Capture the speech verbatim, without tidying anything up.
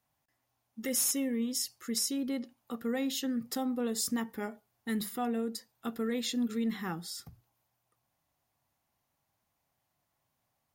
This series preceded "Operation Tumble-a-Snapper" and followed "Operation Greenhouse".